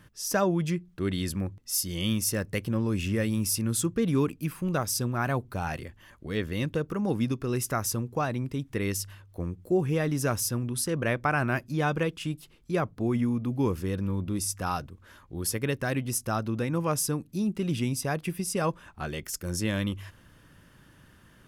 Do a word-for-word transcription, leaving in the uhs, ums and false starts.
saúde, turismo, ciência, tecnologia e ensino superior e Fundação Araucária. O evento é promovido pela Estação quarenta e três, com correalização do Sebrae Paraná e Abratic e apoio do Governo do Estado. O secretário de Estado da Inovação e Inteligência Artificial, Alex Canziani,